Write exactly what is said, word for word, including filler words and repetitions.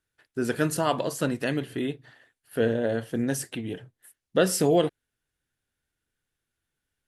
ده اذا كان صعب اصلا يتعمل في ايه، في في الناس الكبيره. بس هو